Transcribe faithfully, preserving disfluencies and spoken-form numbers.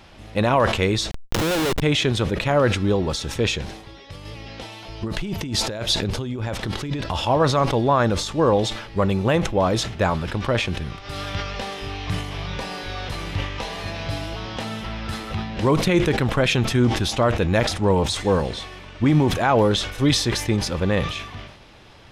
In our case, four rotations of the carriage wheel was sufficient. Repeat these steps until you have completed a horizontal line of swirls running lengthwise down the compression tube. Rotate the compression tube to start the next row of swirls. We moved ours three sixteenths of an inch.